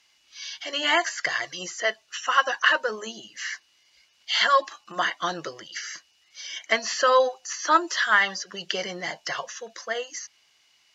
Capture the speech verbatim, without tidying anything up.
And he asked God, and he said, Father, I believe. Help my unbelief. And so sometimes we get in that doubtful place.